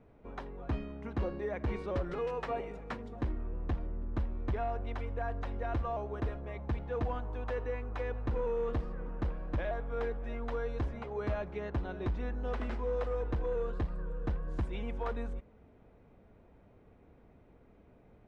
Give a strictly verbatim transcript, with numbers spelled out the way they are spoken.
Truth or dare, I kiss all over you. Girl, give me that ginger love where they make me the one to the then get post. Everything where you see where I get, now legit no be borrow post. See for this